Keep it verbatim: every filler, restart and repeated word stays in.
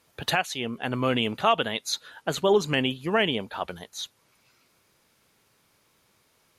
potassium and ammonium carbonates, as well as many uranium carbonates.